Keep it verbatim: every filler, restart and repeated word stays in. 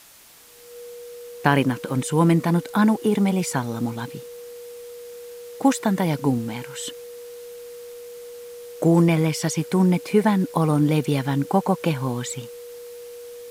Tarinat on suomentanut Anu Irmeli Sallamolavi. Kustantaja Gummerus. Kuunnellessasi tunnet hyvän olon leviävän koko kehoosi.